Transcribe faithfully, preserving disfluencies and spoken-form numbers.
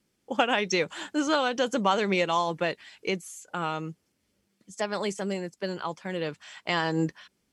what I do. So it doesn't bother me at all, but it's, um, it's definitely something that's been an alternative. And